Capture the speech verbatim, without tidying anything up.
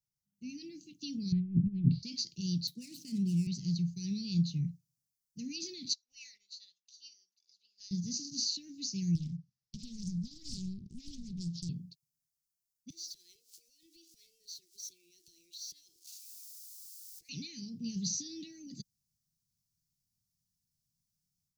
three hundred fifty-one point six eight square centimeters as your final answer. The reason it's squared instead of cubed is because this is the surface area. If it was a volume, then it would be cubed. This time, you're going to be finding the surface area by yourself. Right now, we have a cylinder with a